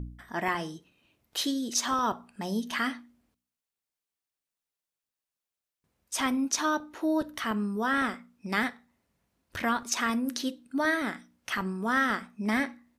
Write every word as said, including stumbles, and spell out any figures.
อะไรที่ชอบไหมคะฉันชอบพูดคำว่านะเพราะฉันคิดว่าคำว่านะ